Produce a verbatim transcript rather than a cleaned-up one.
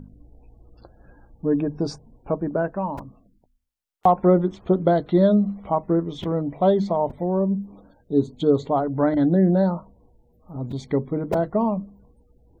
We'll get this puppy back on. Pop rivets put back in. Pop rivets are in place, all four of them. It's just like brand new now. I'll just go put it back on.